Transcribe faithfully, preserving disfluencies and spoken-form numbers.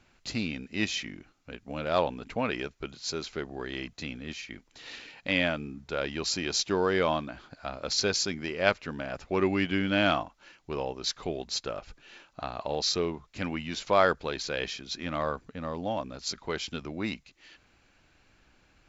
eighteen issue. It went out on the twentieth, but it says February eighteenth issue. And uh, you'll see a story on uh, assessing the aftermath. What do we do now with all this cold stuff? Uh, also, can we use fireplace ashes in our in our lawn? That's the question of the week.